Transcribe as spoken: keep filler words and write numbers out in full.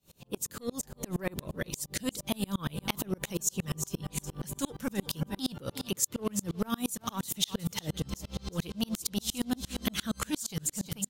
It's called The Robot Race. Could A I ever replace humanity? A thought-provoking e-book exploring the rise of artificial intelligence, what it means to be human, and how Christians can think